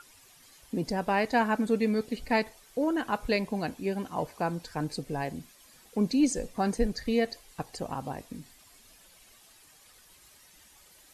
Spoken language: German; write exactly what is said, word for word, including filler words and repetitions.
Mitarbeiter haben so die Möglichkeit, ohne Ablenkung an ihren Aufgaben dran zu bleiben und diese konzentriert abzuarbeiten.